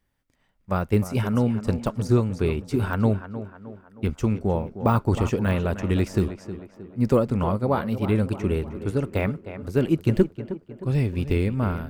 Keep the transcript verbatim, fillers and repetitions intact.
Và tiến sĩ Hán Nôm Trần Trọng Dương về chữ Hán Nôm. Điểm chung của ba cuộc trò chuyện này là chủ đề lịch sử. Như tôi đã từng nói với các bạn ấy, thì đây là cái chủ đề tôi rất là kém và rất là ít kiến thức. Có thể vì thế mà